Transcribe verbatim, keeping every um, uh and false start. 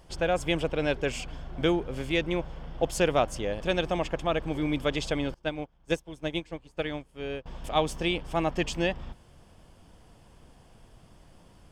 Teraz wiem, że trener też był w Wiedniu. Obserwacje. Trener Tomasz Kaczmarek mówił mi dwadzieścia minut temu, zespół z największą historią w, w Austrii, fanatyczny.